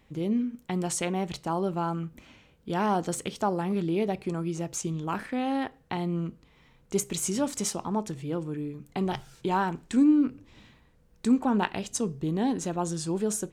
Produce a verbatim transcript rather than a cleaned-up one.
En dat zij mij vertelde van... Ja, dat is echt al lang geleden dat ik je nog eens heb zien lachen. En het is precies of het is zo allemaal te veel voor u. En dat, ja, toen, toen kwam dat echt zo binnen. Zij was de zoveelste